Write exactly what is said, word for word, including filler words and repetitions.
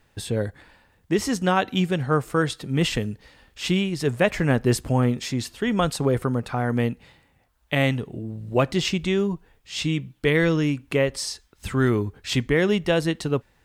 Sir, this is not even her first mission. She's a veteran at this point. She's three months away from retirement. And what does she do? She barely gets through. She barely does it to the